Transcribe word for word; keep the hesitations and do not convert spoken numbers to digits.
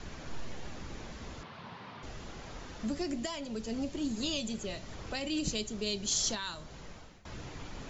Вы когда-нибудь он не приедете. Париж, я тебе обещал.